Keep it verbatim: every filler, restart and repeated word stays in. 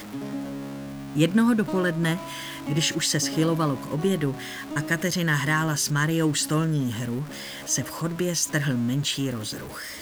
Jednoho dopoledne, když už se schylovalo k obědu a Kateřina hrála s Mariou stolní hru, se v chodbě strhl menší rozruch.